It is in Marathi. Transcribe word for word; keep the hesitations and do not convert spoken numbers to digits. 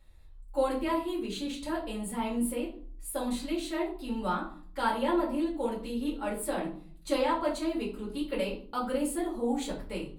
कोणत्याही विशिष्ट एंझाइमचे संश्लेषण किंवा कार्यामधील कोणतीही अडचण चयापचय विकृतीकडे अग्रेसर होऊ शकते.